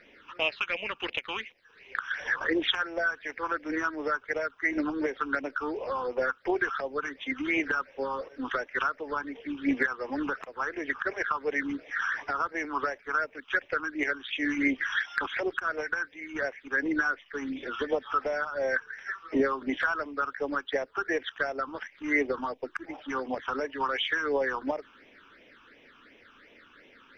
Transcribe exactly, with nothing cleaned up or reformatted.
تاسو کومه پورته کوي ان شاء الله چې ټول دنیا مذاکرات کوي نو موږ څنګه نه کوو او دا ټول خبرې چې دي دا په مذاکرات باندې کیږي بیا زموږ د قبایلو چې کومې خبرې دي هغه به مذاکرات چرته نه دي حل شوي کسل کاله دي اخیرانی ناس په ضبط صدا یو مثال هم درکوم چې اته دېرش کاله مخکې زما په کلي کې یو مسله جوړه شوې وه یو مرګ